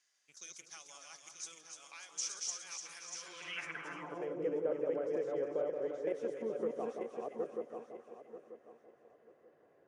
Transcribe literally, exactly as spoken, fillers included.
Including how long I can so I'm sure Hardin would have no reason. Getting done with my six-year plan. It's just food for thought.